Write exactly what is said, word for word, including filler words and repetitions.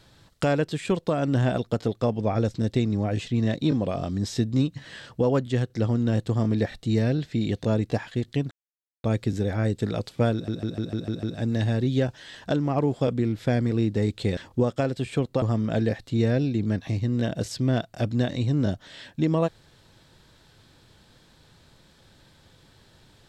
قالت الشرطة أنها ألقت القبض على اثنتين وعشرين امرأة من سيدني ووجهت لهن تهم الاحتيال في إطار تحقيق مراكز رعاية الأطفال النهارية المعروفة بالفاميلي داي كير. وقالت الشرطة تهم الاحتيال لمنحهن أسماء أبنائهن لمراكز